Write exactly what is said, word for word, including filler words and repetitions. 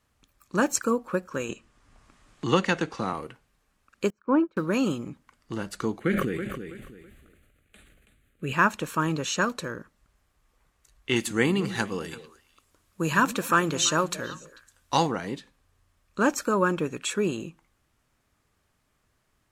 Let's go quickly. Look at the cloud. It's going to rain. Let's go quickly. We have to find a shelter. It's raining heavily. We have to find a shelter. All right. Let's go under the tree.